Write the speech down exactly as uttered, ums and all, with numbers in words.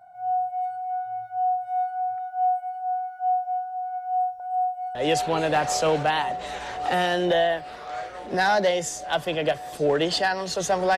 I just wanted that so bad. And uh, nowadays, I think I got forty channels or something like that.